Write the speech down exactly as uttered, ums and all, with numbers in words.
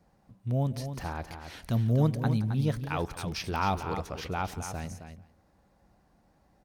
Mondtag. Der Mond animiert auch zum Schlaf oder Verschlafensein.